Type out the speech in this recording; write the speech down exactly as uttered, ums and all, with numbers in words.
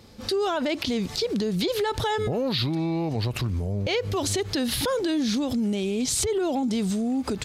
Tour avec l'équipe de Vive l'Après-midi. Bonjour, bonjour tout le monde. Et pour cette fin de journée, c'est le rendez-vous que